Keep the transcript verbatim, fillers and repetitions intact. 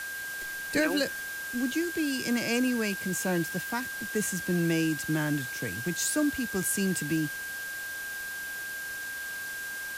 Dervla, would you be in any way concerned the fact that this has been made mandatory, which some people seem to be